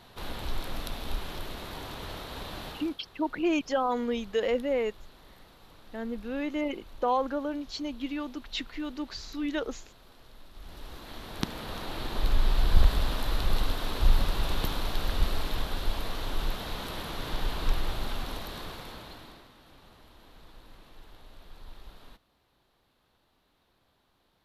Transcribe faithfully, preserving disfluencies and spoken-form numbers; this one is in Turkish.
Çünkü çok heyecanlıydı, evet. Yani böyle dalgaların içine giriyorduk, çıkıyorduk, suyla ıs